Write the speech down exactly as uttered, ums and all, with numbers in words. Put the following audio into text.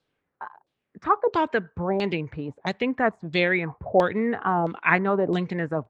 Uh, talk about the branding piece. I think that's very important. Um, I know that LinkedIn is a